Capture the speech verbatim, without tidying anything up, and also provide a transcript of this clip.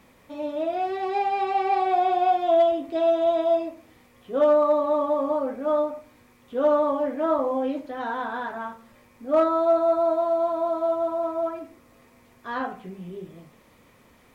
Eikä choro, choro itara, noi, avjuye.